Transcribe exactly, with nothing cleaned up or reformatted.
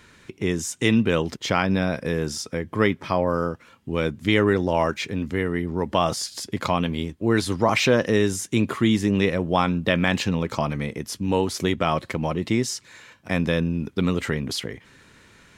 is inbuilt. China is a great power with very large and very robust economy, whereas Russia is increasingly a one-dimensional economy. It's mostly about commodities and then the military industry.